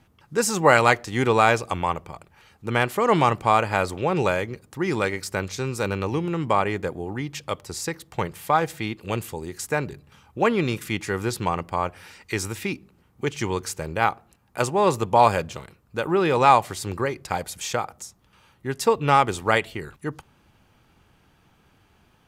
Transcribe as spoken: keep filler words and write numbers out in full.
This is where I like to utilize a monopod. The Manfrotto monopod has one leg, three leg extensions, and an aluminum body that will reach up to six point five feet when fully extended. One unique feature of this monopod is the feet, which you will extend out, as well as the ball head joint, that really allow for some great types of shots. Your tilt knob is right here. Your